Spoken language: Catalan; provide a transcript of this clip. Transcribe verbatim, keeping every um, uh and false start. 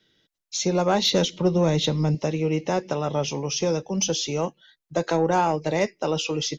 Si la baixa es produeix amb anterioritat a la resolució de concessió, decaurà el dret de la sol·licitació.